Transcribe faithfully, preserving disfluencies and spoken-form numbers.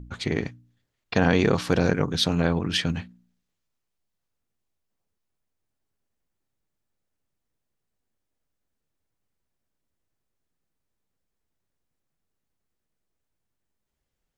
que, que han habido fuera de lo que son las evoluciones.